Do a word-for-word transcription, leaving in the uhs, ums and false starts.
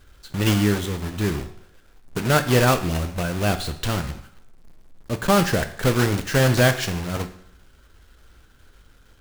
many years overdue, but not yet outlawed by lapse of time. A contract covering the transaction out of